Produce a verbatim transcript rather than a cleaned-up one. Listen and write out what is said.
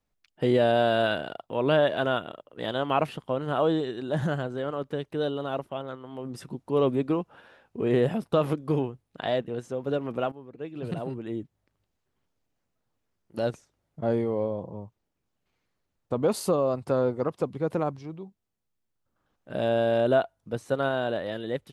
هي والله انا يعني انا ما اعرفش قوانينها قوي زي ما انا قلت لك كده، اللي انا اعرفه عنها ان هم بيمسكوا الكوره وبيجروا ويحطوها في الجون عادي، بس هو بدل ما بيلعبوا بالرجل بيلعبوا بالايد بس. ايوه اه اه. طب يس انت جربت قبل كده تلعب جودو؟ آه لا، بس انا لا يعني لعبت